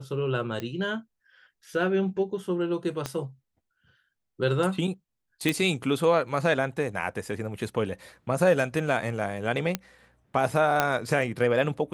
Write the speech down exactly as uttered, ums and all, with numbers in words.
solo la Marina sabe un poco sobre lo que pasó, ¿verdad? Sí, sí, sí, incluso a- más adelante, nada, te estoy haciendo mucho spoiler. Más adelante en la, en la, en el anime pasa, o sea, y revelan un poco